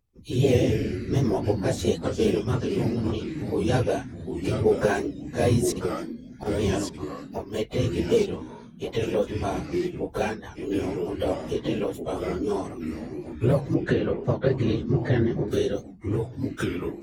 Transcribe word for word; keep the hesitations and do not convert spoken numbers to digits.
iye me moko kacel kabedo ma kilwongo ni Buyaga ki Bugany Kaizi omiyo omedde gi bedo ite loch ma Buganda omiyo odok ite loch pa Munyoro. Lok mokelo pokegi mukene obedo lok mokelo